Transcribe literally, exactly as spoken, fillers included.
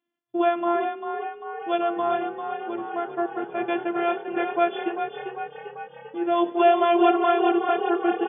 Who am I? What am I? What is my purpose? I guys ever asking that question? You know, who am I? What am I? What is my purpose?